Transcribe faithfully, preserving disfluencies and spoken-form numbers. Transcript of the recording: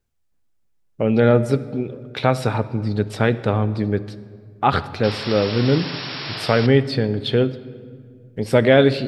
Und in der siebten Klasse hatten die eine Zeit, da haben die mit Achtklässlerinnen, mit zwei Mädchen gechillt. Ich sage ehrlich,